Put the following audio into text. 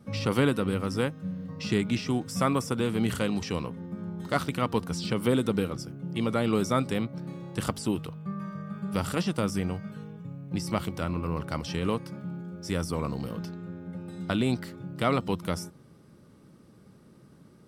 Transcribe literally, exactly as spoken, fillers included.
שווה לדבר על זה, שהגישו סנדרה שדה ומיכאל מושונוב. כך נקרא פודקאסט, שווה לדבר על זה. אם עדיין לא הזנתם, תחפשו אותו. ואחרי שתאזינו, נשמח אם תענו לנו על כמה שאלות, זה יעזור לנו מאוד. הלינק גם לפודקאסט